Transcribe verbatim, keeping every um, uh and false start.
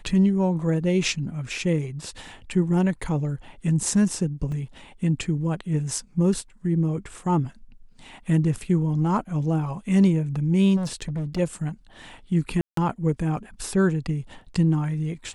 continual gradation of shades to run a color insensibly into what is most remote from it. And if you will not allow any of the means to be different, you cannot without absurdity deny the extreme.